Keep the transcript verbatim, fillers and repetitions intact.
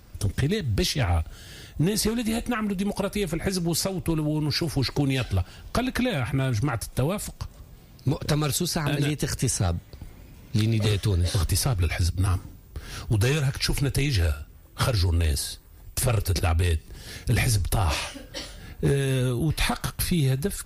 انقلاب بشعة. الناس يا ولدي هات نعملوا ديمقراطية في الحزب وصوتوا ونشوفوا شكون يطلع. قال لك لا، احنا جماعة التوافق. مؤتمر سوسة عملية اغتصاب لنداء تونس. اغتصاب للحزب نعم. وداير هك تشوف نتائجها، خرجوا الناس، تفرتت العباد، الحزب طاح، اه وتحقق فيه هدف